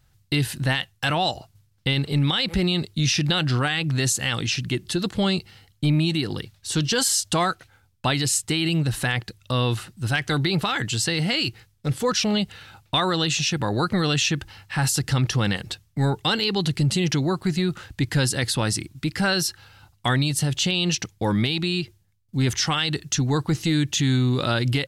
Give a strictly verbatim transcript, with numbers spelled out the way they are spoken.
if that at all. And in my opinion, you should not drag this out. You should get to the point immediately. So just start by just stating the fact of the fact they're being fired. Just say, hey, unfortunately, our relationship, our working relationship has to come to an end. We're unable to continue to work with you because X Y Z, because our needs have changed, or maybe we have tried to work with you to uh, get